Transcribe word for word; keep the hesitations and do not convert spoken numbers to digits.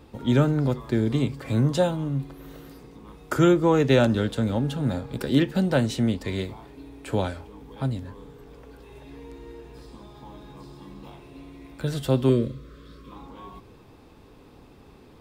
이런 것들이 굉장히 그거에 대한 열정이 엄청나요. 그러니까 일편단심이 되게 좋아요, 환희는. 그래서 저도